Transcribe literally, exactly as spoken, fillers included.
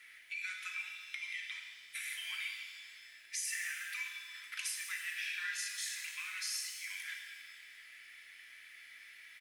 Você vai deixar seu celular assim, ó.